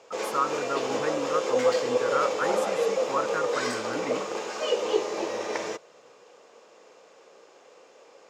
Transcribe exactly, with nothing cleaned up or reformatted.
ಸಾವಿರದ ಒಂಬೈನೂರ ತೊಂಬತ್ತೆಂಟರ I C C quarter ಫೈನಲ್ನಲ್ಲಿ